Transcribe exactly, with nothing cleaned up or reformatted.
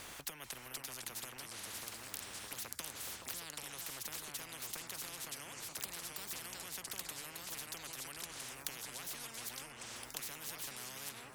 el matrimonio antes de casarme. O sea, todos. Claro. Y los que me están escuchando, los están casados o no, tienen un concepto de un concepto de matrimonio, o ha sido el mismo, o se han decepcionado de él.